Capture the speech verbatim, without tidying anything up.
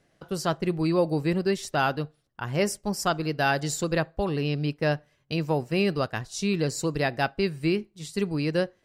atribuiu ao governo do estado a responsabilidade sobre a polêmica envolvendo a cartilha sobre H P V distribuída